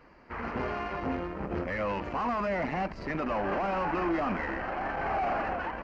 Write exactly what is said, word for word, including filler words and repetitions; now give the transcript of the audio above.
They'll follow their hats into the wild blue yonder.